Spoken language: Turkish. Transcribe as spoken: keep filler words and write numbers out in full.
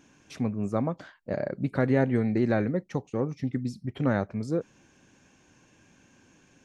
çalışmadığın zaman e, bir kariyer yönünde ilerlemek çok zordur. Çünkü biz bütün hayatımızı